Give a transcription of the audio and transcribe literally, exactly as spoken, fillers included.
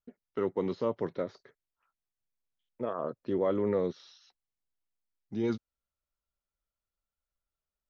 pero cuando estaba por task. No, igual unos diez.